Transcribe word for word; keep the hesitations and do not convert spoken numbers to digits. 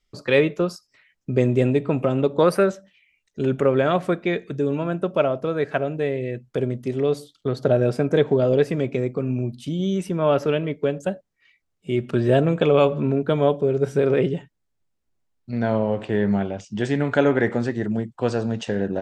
los créditos, vendiendo y comprando cosas. El problema fue que de un momento para otro dejaron de permitir los, los tradeos entre jugadores y me quedé con muchísima basura en mi cuenta y pues ya nunca, lo va- nunca me voy a poder deshacer de ella. No, qué malas. Yo sí nunca logré conseguir muy, cosas muy chéveres,